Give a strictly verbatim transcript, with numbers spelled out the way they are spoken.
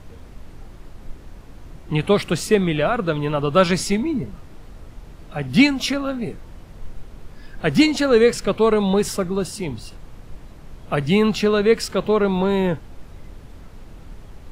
Не то, что семь миллиардов не надо, даже семи не надо. Один человек. Один человек, с которым мы согласимся. Один человек, с которым мы